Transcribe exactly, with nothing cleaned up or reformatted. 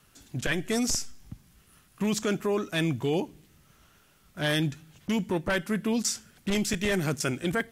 Jenkins, Cruise Control, and Go, and two proprietary tools, TeamCity and Hudson. In fact,